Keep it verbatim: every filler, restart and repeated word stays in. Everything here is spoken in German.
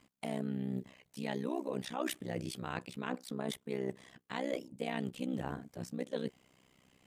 ähm, Dialoge und Schauspieler, die ich mag. Ich mag zum Beispiel all deren Kinder, das mittlere